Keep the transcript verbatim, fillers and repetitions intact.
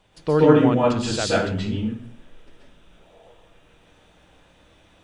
thirty-one to seventeen.